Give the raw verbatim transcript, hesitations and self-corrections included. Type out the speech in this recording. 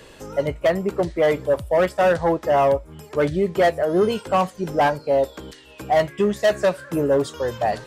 and it can be compared to a four-star hotel where you get a really comfy blanket and two sets of pillows per bed.